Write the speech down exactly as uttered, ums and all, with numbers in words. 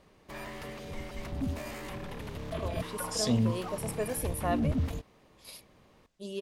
Pronto, escrambei, com essas coisas assim, sabe? E